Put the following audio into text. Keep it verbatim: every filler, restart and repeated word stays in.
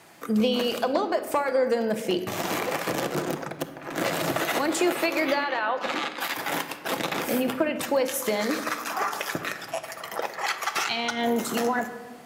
the a little bit farther than the feet. Once you figured that out, then you put a twist in, and you want to